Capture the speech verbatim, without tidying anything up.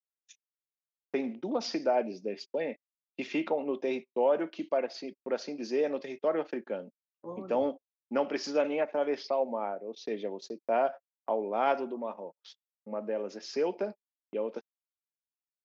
tem duas cidades da Espanha que ficam no território que, por assim dizer, é no território africano. Olha. Então, não precisa nem atravessar o mar, ou seja, você está ao lado do Marrocos. Uma delas é Ceuta e a outra